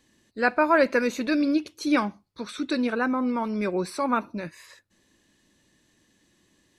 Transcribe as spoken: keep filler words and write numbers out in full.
La parole est à Monsieur Dominique Tian, pour soutenir l'amendement numéro cent vingt-neuf.